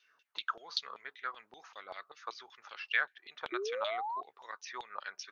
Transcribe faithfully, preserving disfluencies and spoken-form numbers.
Die großen und mittleren Buchverlage versuchen verstärkt, internationale Kooperationen einzugehen.